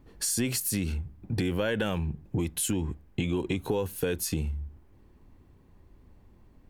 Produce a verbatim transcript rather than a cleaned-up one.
sixty divide am with two, e go equal thirty.